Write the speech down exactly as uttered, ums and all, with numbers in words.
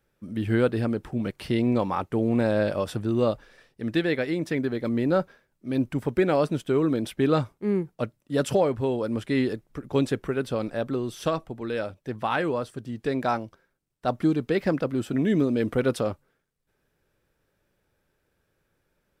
Vi hører det her med Puma King og Maradona og så videre. Jamen det vækker en ting, det vækker minder, men du forbinder også en støvle med en spiller. Mm. Og jeg tror jo på, at måske at grunden til, at Predatoren er blevet så populær, det var jo også, fordi dengang, der blev det Beckham, der blev synonymet med en Predator.